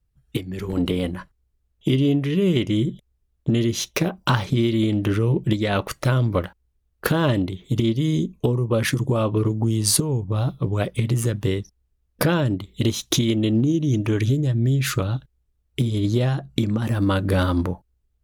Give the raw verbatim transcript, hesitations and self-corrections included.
emirundi ena. Irindiro eri nirihika ah'irindiro rya kutambura kandi riri orubaju rwa burugwizooba bwa Elizabeth kandi rihikiine n'irindiro ry'enyamaishwa erya Imara Magambo.